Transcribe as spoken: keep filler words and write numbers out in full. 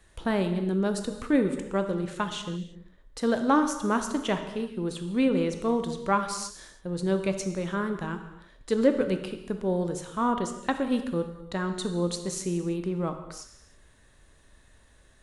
playing in the most approved brotherly fashion, till at last Master Jacky, who was really as bold as brass, there was no getting behind that, deliberately kicked the ball as hard as ever he could down towards the seaweedy rocks.